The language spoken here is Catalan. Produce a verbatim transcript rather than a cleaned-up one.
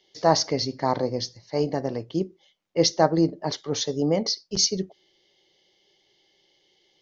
les tasques i càrregues de feina de l'equip, establint els procediments i circuits.